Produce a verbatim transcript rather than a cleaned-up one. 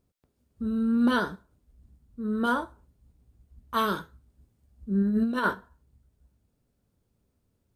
ma, ma, a, ma.